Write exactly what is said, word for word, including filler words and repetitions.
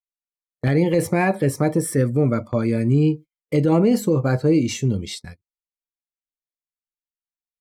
در این قسمت، قسمت سوم و پایانی، ادامه صحبت‌های ایشون رو میشنویم.